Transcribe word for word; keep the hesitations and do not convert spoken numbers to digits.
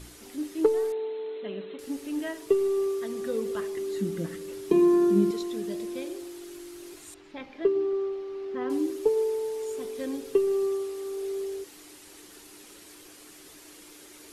second finger, play your second finger and go back to black. Can you just do that again? Second, thumb, second,